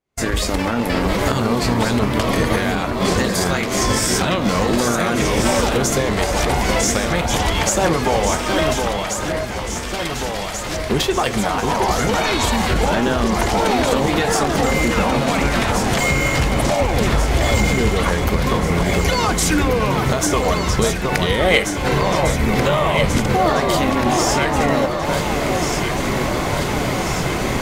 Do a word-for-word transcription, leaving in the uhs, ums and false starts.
There's some random. I don't know, some random. Yeah. It's like, I don't know. Who's Sammy? Sammy? Sammy boy. Sammy boy. Sammy boy. We should like not know. I know. Don't we get something like we don't? Go ahead and click over. Gotcha! That's the one. Sweet. Yeah. No. I can't even see.